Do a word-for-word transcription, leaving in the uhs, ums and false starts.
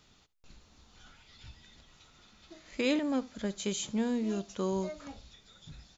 фильмы про чечню ютуб